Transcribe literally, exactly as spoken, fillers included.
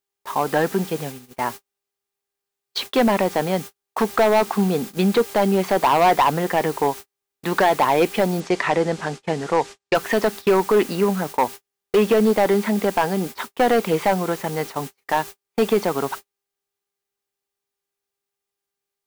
더 넓은 개념입니다. 쉽게 말하자면 국가와 국민, 민족 단위에서 나와 남을 가르고 누가 나의 편인지 가르는 방편으로 역사적 기억을 이용하고 의견이 다른 상대방은 척결의 대상으로 삼는 정치가 세계적으로